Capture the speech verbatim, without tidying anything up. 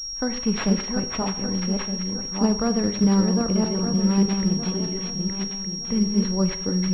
First he says to it softly, "My brothers know it is not right to be believed." Then his voice burns